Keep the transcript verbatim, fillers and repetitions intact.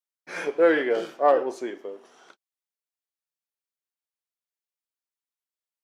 There you go. All right, we'll see you, folks.